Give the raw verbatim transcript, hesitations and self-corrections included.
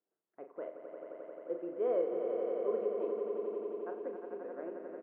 I quit. If you did, what would you think? That's pretty stupid, right?